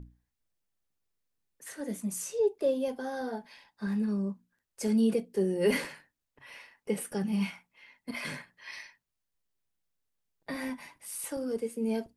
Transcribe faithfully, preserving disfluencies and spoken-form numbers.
そうですね、強いて言えば、あの、ジョニー・デップですかね。あ、そうですね。